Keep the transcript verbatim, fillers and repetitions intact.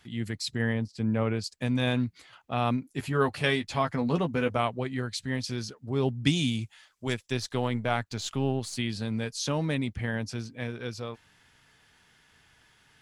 you've experienced and noticed. And then um, if you're okay talking a little bit about what your experiences will be with this going back to school season that so many parents as, as a